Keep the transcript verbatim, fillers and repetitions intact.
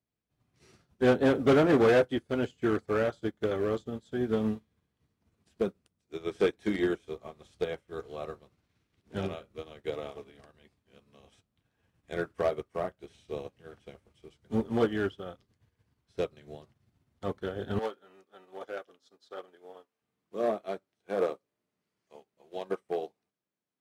And, and, but anyway, after you finished your thoracic uh, residency, then spent, as I say, two years on the staff here at Letterman. And yeah. I, then I got out of the Army and uh, entered private practice uh, here in San Francisco. And what year is that? seventy-one. Okay, and what and, and what happened since seventy-one? Well, I had a, a, a wonderful